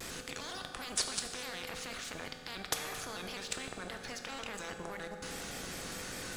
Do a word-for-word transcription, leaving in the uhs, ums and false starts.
The old prince was very affectionate and careful in his treatment of his daughter that morning.